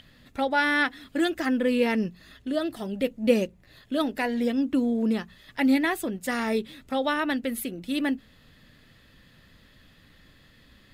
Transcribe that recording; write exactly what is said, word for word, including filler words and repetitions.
เพราะว่าเรื่องการเรียนเรื่องของเด็กๆเรื่องของการเลี้ยงดูเนี่ยอันนี้น่าสนใจเพราะว่ามันเป็นสิ่งที่มัน